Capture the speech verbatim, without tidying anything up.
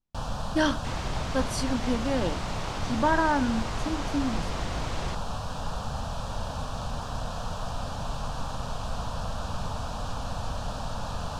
야, 나 지금 되게 기발한 생각 생각났어.